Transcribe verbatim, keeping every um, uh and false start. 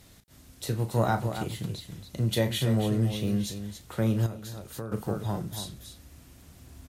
Typical applications: injection molding machines, crane hooks, vertical pumps.